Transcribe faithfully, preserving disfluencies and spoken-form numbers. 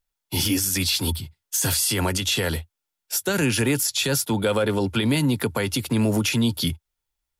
Язычники, совсем одичали. Старый жрец часто уговаривал племянника пойти к нему в ученики.